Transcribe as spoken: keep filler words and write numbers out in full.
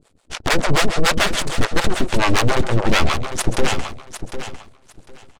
Это